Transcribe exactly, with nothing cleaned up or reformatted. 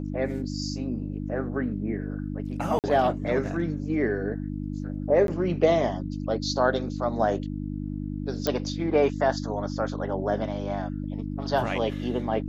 M C every year. Like he comes oh, out every that. year, every band, like starting from like, because it's like a two day festival and it starts at like eleven a.m. and he comes out right. for like even like